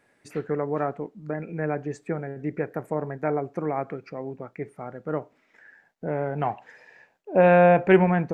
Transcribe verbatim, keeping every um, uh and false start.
visto che ho lavorato ben- nella gestione di piattaforme dall'altro lato e ci ho avuto a che fare, però eh, no. Eh, per il momento